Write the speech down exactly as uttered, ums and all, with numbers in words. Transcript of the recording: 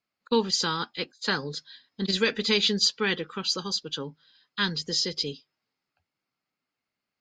Corvisart excelled and his reputation spread across the hospital and the city.